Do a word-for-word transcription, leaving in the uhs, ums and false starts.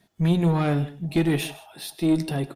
Meanwhile, Girish, a steel tycoon.